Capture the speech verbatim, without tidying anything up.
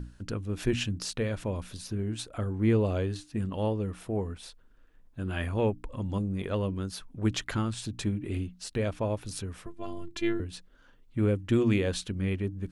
of efficient staff officers are realized in all their force, and I hope among the elements which constitute a staff officer for volunteers, you have duly estimated the